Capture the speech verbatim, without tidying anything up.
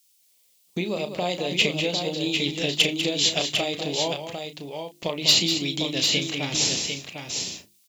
We will apply the changes only if the changes apply to all, apply to all policy within the same class.